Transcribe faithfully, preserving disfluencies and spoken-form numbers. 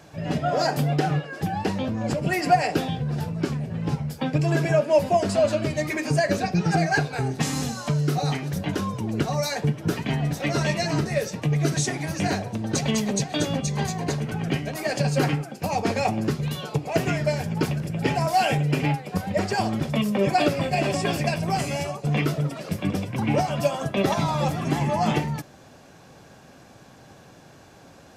Right. So please, man, put a little bit of more funk, so so they give me the seconds. Come on, like that, man. Ah. All right. So now again on this, because the shaker is that. And you got just right. Oh my God. How you doing, man? You're not running. Hey, John, you got, you got your shoes, you got to run, man. Run, John. Ah, oh, run.